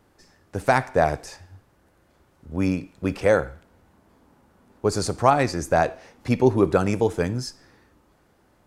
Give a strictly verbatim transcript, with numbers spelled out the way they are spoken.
the fact that we, we care. What's a surprise is that people who have done evil things